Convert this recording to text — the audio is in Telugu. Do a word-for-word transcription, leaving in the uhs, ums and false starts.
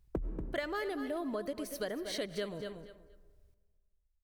ప్రమాణంలో మొదటి స్వరం షడ్జము.